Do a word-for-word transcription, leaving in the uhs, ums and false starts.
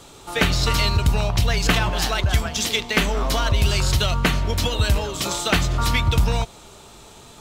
Face it in the wrong place. Cowards like you just get their whole body laced up with bullet holes and such. Speak the wrong.